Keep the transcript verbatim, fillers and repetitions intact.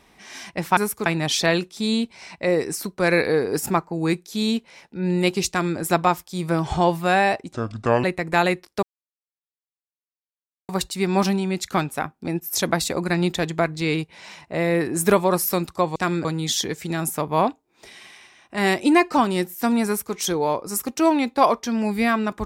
Fajne szelki, super smakołyki, jakieś tam zabawki węchowe i tak dalej, i tak dalej. To właściwie może nie mieć końca, więc trzeba się ograniczać bardziej zdroworozsądkowo tam niż finansowo. I na koniec, co mnie zaskoczyło? Zaskoczyło mnie to, o czym mówiłam na początku.